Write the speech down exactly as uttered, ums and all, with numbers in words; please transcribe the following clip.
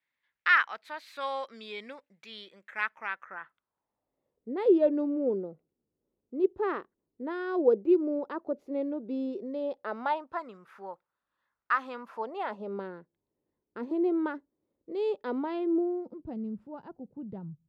a ɔtɔ so mmienu di nkra korakora. Na yɛ no mu no, nipa na wodi mu akotene no bi ne aman mpanimfoɔ, ahemfo ne ahema, ahenema ne aman mu mpanimfoɔ akuku dam.